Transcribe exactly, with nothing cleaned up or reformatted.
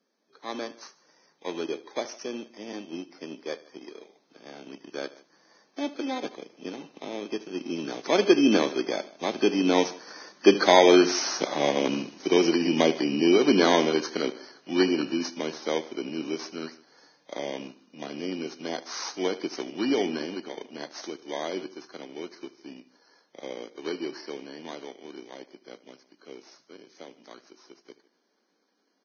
comments or with a question, and we can get to you. And we do that uh, periodically, you know. Uh, get to the emails. A lot of good emails we got. A lot of good emails, good callers. Um, for those of you who might be new, every now and then it's going to reintroduce myself for the new listeners. Um, my name is Matt Slick. It's a real name. We call it Matt Slick Live. It just kind of works with the, uh, the radio show name. I don't really like it that much because it sounds narcissistic.